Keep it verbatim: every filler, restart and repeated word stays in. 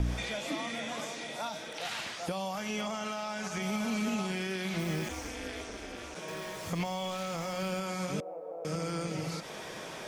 يا أيها العزيز